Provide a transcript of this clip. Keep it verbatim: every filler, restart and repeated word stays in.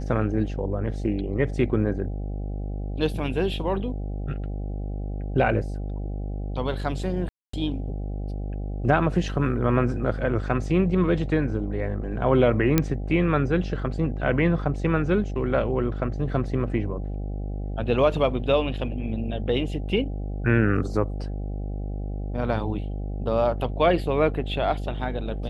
لسه ما نزلش والله، نفسي نفسي يكون نزل. لسه ما نزلش برضو؟ لا لسه. طب ال خمسين خمسين؟ لا مفيش خم... ما منزل... ال خمسين دي ما بقتش تنزل، يعني من اول ال أربعين ستين ما نزلش، خمسين أربعين خمسين ما نزلش، ولا وال خمسين خمسين ما فيش برضه. دلوقتي بقى بيبداوا من خم... من أربعين ستين؟ امم بالظبط. يا لهوي، ده طب كويس والله، كانتش احسن حاجه ال أربعين.